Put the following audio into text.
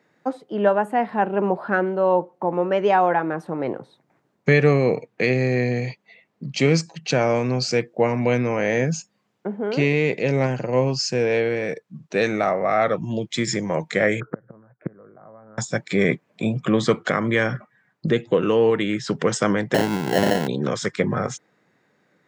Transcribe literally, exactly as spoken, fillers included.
y lo vas a dejar remojando como media hora más o menos. Pero eh, yo he escuchado, no sé cuán bueno es, Ujú. que el arroz se debe de lavar muchísimo, que hay personas que lo lavan hasta que incluso cambia de color y supuestamente y no sé qué más.